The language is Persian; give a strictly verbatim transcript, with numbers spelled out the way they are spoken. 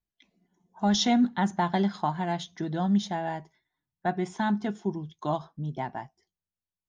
هاشم از بغل خواهرش جدا میشود و به سمت فرودگاه میدود.